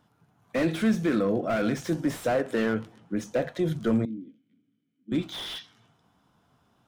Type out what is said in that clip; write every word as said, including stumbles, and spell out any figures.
Entries below are listed beside their respective domain name, which